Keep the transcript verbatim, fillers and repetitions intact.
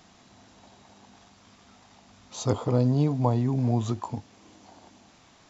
сохрани в мою музыку